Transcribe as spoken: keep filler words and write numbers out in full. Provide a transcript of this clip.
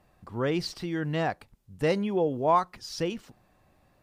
grace to your neck. Then you will walk safe,